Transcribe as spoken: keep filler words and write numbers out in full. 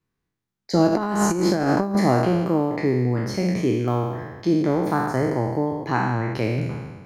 在巴士上，剛才經過屯門青田路，見到發仔哥哥拍外景